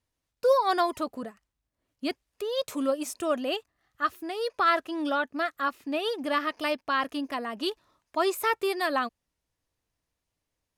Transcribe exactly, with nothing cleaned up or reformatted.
कस्तो अनौठो कुरा! यति ठुलो स्टोरले आफ्नै पार्किङ लटमा आफ्नै ग्राहकलाई पार्किङका लागि पैसा तिर्न लाउँछ।